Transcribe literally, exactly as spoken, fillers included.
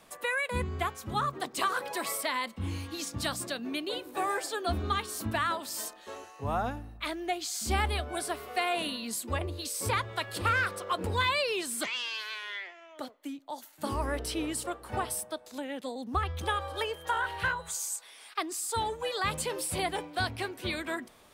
Spirited, that's what the doctor said. He's just a mini version of my spouse. What? And they said it was a phase when he set the cat ablaze. But the authorities request that little Mike not leave the house. And so we let him sit at the computer